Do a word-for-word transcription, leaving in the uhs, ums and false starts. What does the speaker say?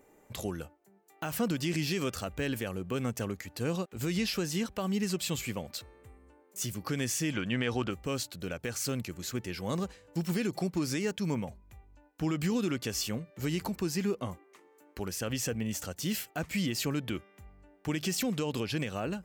Contrôle. Afin de diriger votre appel vers le bon interlocuteur, veuillez choisir parmi les options suivantes. Si vous connaissez le numéro de poste de la personne que vous souhaitez joindre, vous pouvez le composer à tout moment. Pour le bureau de location, veuillez composer le un. Pour le service administratif, appuyez sur le deux. Pour les questions d'ordre général,